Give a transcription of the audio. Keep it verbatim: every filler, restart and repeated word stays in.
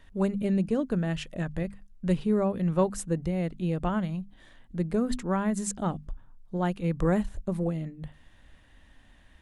When in the Gilgamesh epic the hero invokes the dead Eabani, the ghost rises up like a breath of wind.